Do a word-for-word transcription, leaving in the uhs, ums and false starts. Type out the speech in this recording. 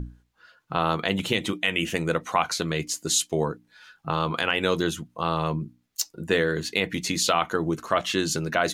Um, and you can't do anything that approximates the sport. Um, and I know there's um, there's amputee soccer with crutches, and the guys